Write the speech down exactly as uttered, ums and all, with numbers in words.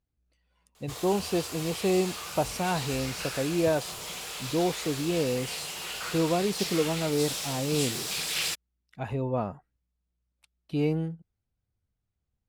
Entonces, en ese pasaje, en Zacarías doce diez, Jehová dice que lo van a ver a él, a Jehová, quien